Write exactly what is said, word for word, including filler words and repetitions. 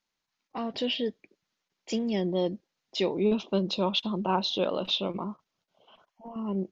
哦，就是今年的九月份就要上大学了，是吗？哇，